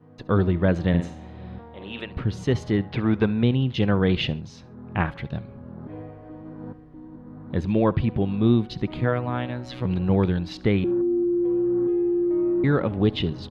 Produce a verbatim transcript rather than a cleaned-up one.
early residents and even persisted through the many generations after them. As more people moved to the Carolinas from the northern state, fear of witches